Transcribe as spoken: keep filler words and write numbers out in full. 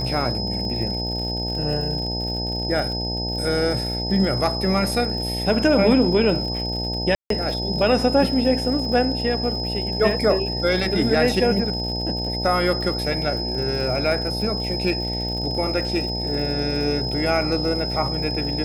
Kalim biliyorum. Ee... Ya e, bilmiyorum vaktim varsa. Tabii tabii ben... buyurun buyurun. Yani ya şimdi... bana sataşmayacaksanız ben şey yaparım bir şekilde. Yok yok öyle değil. Yani şimdi... Tamam yok yok seninle e, alakası yok çünkü bu konudaki e, duyarlılığını tahmin edebiliyorum.